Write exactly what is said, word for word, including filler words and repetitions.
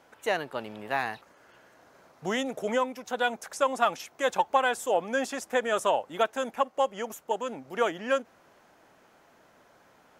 삭제하는 건입니다. 무인 공영주차장 특성상 쉽게 적발할 수 없는 시스템이어서 이 같은 편법 이용 수법은 무려 일 년